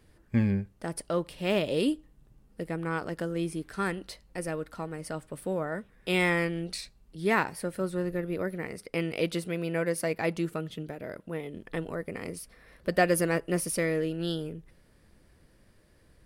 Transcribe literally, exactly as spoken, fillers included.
Mm-hmm. That's okay. Like, I'm not like a lazy cunt, as I would call myself before. And yeah, so it feels really good to be organized. And it just made me notice, like, I do function better when I'm organized. But that doesn't necessarily mean